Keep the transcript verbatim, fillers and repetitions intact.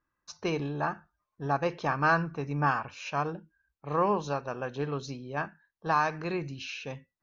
Stella, la vecchia amante di Marshall, rosa dalla gelosia, la aggredisce.